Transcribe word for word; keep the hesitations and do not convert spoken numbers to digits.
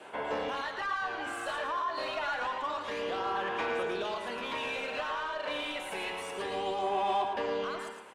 Här dansar hallingar och torskar, för glasen klirrar i sitt skåp.